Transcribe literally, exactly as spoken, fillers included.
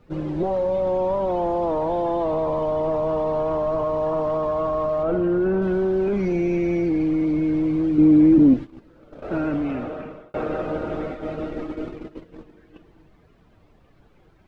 ضالين آمين.